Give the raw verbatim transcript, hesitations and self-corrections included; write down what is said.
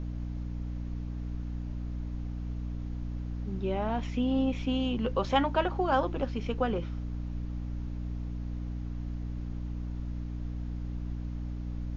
Ya, sí, sí. lo- O sea, nunca lo he jugado, pero sí sé cuál es.